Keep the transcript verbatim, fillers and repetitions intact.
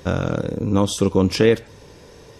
il nostro concerto